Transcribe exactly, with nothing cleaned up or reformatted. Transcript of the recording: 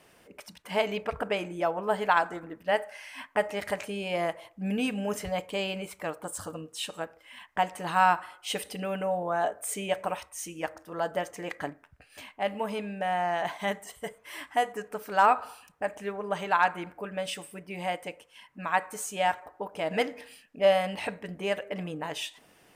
كتبتها لي بالقبايليه والله العظيم البنات. قالت لي قالت لي مني موت انا كايني تكرت تخدم الشغل. قالت لها شفت نونو تسيق رحت تسيقت ولا دارت لي قلب. المهم هاد هاد الطفله قالت لي والله العظيم كل ما نشوف فيديوهاتك مع التسياق وكامل نحب ندير الميناج.